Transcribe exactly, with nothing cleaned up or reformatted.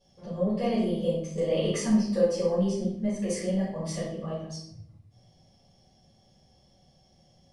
noortele liigendidele eksamisituatsioonis mitmes kesklinna kontserdipaigas.